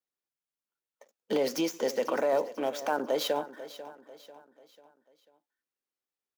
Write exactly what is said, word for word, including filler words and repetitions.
Les llistes de correu, no obstant això,